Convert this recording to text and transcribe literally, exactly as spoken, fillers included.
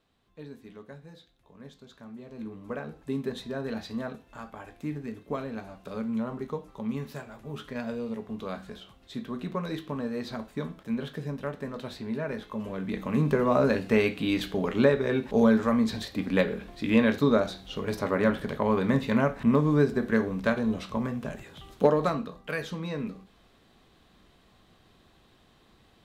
Es decir, lo que haces con esto es cambiar el umbral de intensidad de la señal a partir del cual el adaptador inalámbrico comienza la búsqueda de otro punto de acceso. Si tu equipo no dispone de esa opción, tendrás que centrarte en otras similares como el Beacon Interval, el T X Power Level o el Roaming Sensitive Level. Si tienes dudas sobre estas variables que te acabo de mencionar, no dudes de preguntar en los comentarios. Por lo tanto, resumiendo,